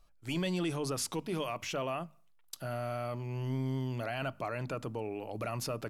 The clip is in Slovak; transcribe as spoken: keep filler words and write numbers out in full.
Vymenili ho za Scottyho Upshala, Um, Ryana Parenta, to bol obranca, tak